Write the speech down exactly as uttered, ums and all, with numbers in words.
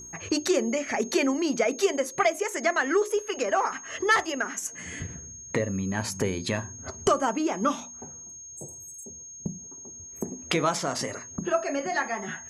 Y quien deja, y quien humilla, y quien desprecia se llama Lucy Figueroa. Nadie más. ¿Terminaste ya? Todavía no. ¿Qué vas a hacer? Lo que me dé la gana.